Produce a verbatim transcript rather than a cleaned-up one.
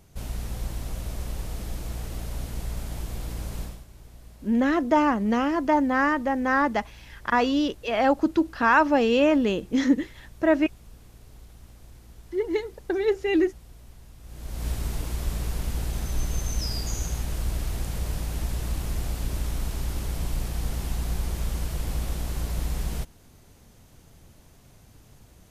Nada, nada, nada, nada. Aí é, eu cutucava ele pra ver, pra ver se ele.